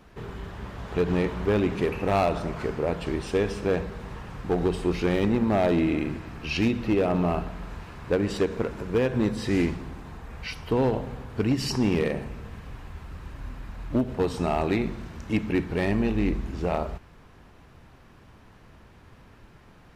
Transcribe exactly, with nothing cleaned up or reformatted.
pred velike praznike, braćo i sestre, bogosluženjima i žitijama, da bi se vernici što prisnije upoznali i pripremili za